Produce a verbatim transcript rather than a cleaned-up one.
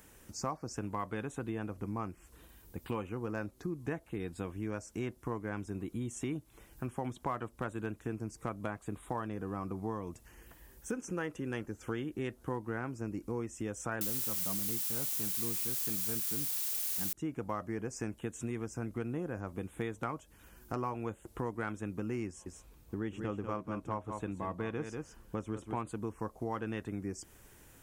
Its office in Barbados at the end of the month. The closure will end two decades of U S aid programs in the E C and forms part of President Clinton's cutbacks in foreign aid around the world. Since nineteen ninety-three, aid programs in the O E C S islands of Dominica, Saint Lucia, Saint Vincent, Antigua, Barbuda, Saint Kitts, Nevis, and Grenada have been phased out, along with programs in Belize. The Regional, Regional Development, Development Office in Barbados, Barbados was responsible for coordinating this.